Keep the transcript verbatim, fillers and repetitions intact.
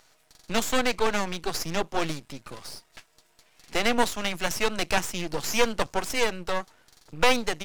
no son económicos, sino políticos. Tenemos una inflación de casi doscientos por ciento, veinte